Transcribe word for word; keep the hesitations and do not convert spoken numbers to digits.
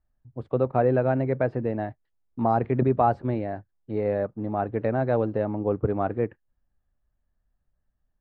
उसको तो खाली लगाने के पैसे देना है। मार्केट भी पास में ही है। ये अपनी मार्केट है ना, क्या बोलते हैं, मंगोलपुरी मार्केट।